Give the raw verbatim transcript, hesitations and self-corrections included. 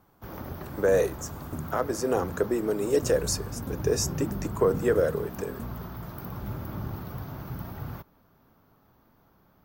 Beidz. Abi zinām, ka biji mani ieķērusies, bet es tik tikko ievēroju tevi.